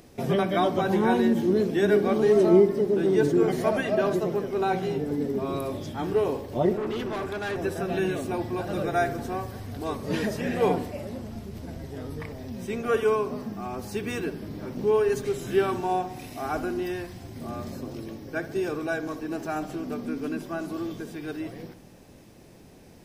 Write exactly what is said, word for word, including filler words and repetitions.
गाउँपालिकाले लिएर गर्दैछ र यसको सबै व्यवस्थापनको लागि हाम्रो टिम अर्गनाइजेसनले यसलाई उपलब्ध गराएको छ। म सिङ्गो सिङ्गो यो शिविरको यसको श्रेय म आदरणीय व्यक्तिहरूलाई म दिन चाहन्छु, डाक्टर गणेशमान गुरुङ, त्यसै गरी